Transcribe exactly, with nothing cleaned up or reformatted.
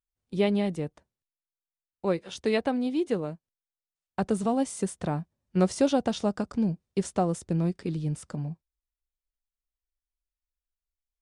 Я не одет. Ой, что я там не видела? Отозвалась сестра, но все же отошла к окну и встала спиной к Ильинскому.